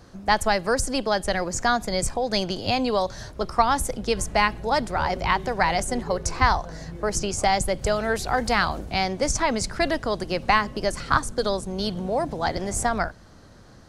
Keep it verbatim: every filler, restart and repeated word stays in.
That's why Versity Blood Center Wisconsin is holding the annual Lacrosse Gives Back blood drive at the Radisson Hotel. Versity says that donors are down, and this time is critical to give back because hospitals need more blood in the summer.